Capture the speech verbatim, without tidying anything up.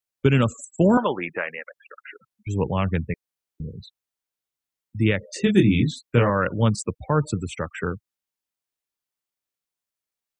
But in a formally dynamic structure, which is what Lonergan thinks it is, the activities that are at once the parts of the structure